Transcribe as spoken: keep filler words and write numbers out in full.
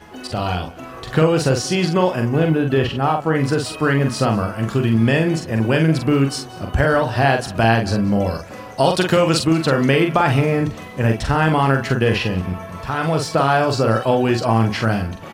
style. Tecovas has seasonal and limited edition offerings this spring and summer, including men's and women's boots, apparel, hats, bags, and more. All Tecovas boots are made by hand in a time-honored tradition, timeless styles that are always on trend.